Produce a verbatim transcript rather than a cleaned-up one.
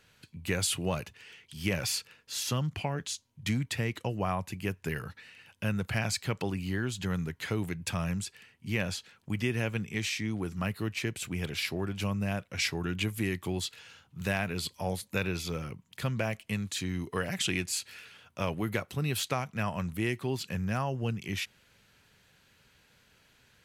Guess what? Yes, some parts do take a while to get there. In the past couple of years during the COVID times, yes, we did have an issue with microchips. We had a shortage on that, a shortage of vehicles. That is all that is uh, come back into, or actually it's, uh, we've got plenty of stock now on vehicles, and now one issue.